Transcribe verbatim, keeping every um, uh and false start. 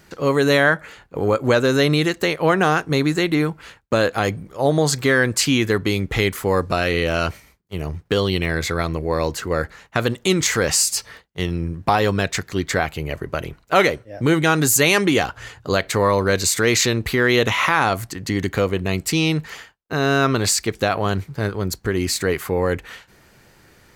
over there, whether they need it they or not. Maybe they do, but I almost guarantee they're being paid for by, uh, you know, billionaires around the world who are have an interest in biometrically tracking everybody. Okay, yeah. Moving on to Zambia. Electoral registration period halved due to COVID nineteen. Uh, I'm going to skip that one. That one's pretty straightforward.